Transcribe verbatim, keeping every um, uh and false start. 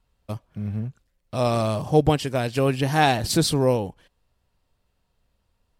mm-hmm. uh, a whole bunch of guys, Georgia Haas, Cicero,